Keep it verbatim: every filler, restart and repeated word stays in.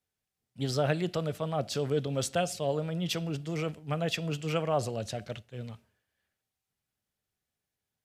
І взагалі-то не фанат цього виду мистецтва, але мені чомусь дуже, мене чомусь дуже вразила ця картина.